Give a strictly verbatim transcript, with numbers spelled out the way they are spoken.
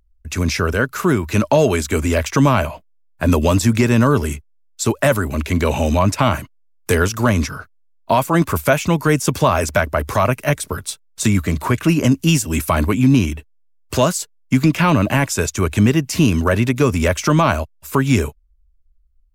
to ensure their crew can always go the extra mile, and the ones who get in early so everyone can go home on time. There's Grainger, offering professional-grade supplies backed by product experts so you can quickly and easily find what you need. Plus, you can count on access to a committed team ready to go the extra mile for you.